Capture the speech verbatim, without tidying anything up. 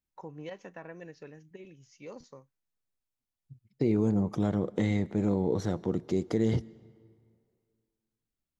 Comida chatarra en Venezuela es delicioso. Sí, bueno, claro, eh, pero, o sea, ¿por qué crees?